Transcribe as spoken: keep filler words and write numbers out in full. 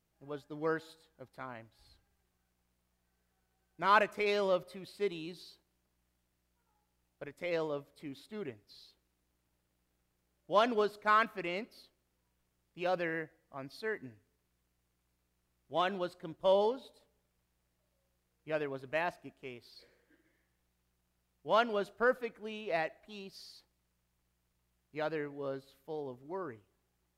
It was the worst of times. Not a tale of two cities, but a tale of two students. One was confident, the other uncertain. One was composed, the other was a basket case. One was perfectly at peace, the other was full of worry.